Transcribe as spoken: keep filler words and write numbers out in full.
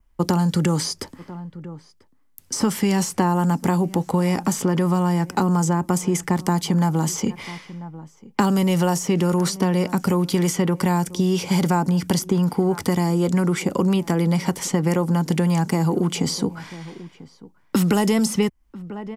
Po talentu dost. Sofia stála na prahu pokoje a sledovala, jak Alma zápasí s kartáčem na vlasy. Alminy vlasy dorůstaly a kroutily se do krátkých, hedvábných prstýnků, které jednoduše odmítaly nechat se vyrovnat do nějakého účesu. V bledém světě